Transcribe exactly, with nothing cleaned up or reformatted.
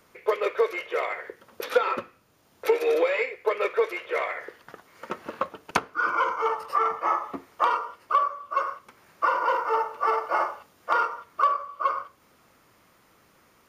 from the cookie jar. Stop. Move away from the cookie jar.